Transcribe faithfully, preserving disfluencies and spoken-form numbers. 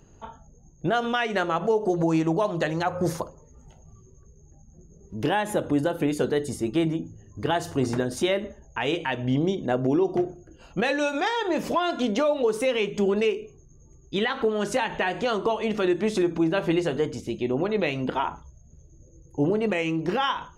na mai na maboko boye lokwa mutalinga kufa. Grâce à président Félix Antoine Tshisekedi, grâce présidentielle, aye abimi na boloko. Mais le même Franck Diongo s'est retourné. Il a commencé à attaquer encore une fois de plus le président Félix Antoine Tshisekedi. Au monde est ingrat. Au monde est ingrat.